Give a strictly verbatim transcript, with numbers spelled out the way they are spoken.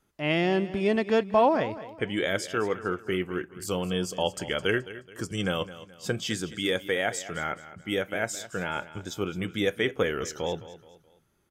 and being a good boy. Have you asked her what her favorite zone is altogether? Because, you know, since she's a B F A astronaut, B F astronaut, which is what a new B F A player is called.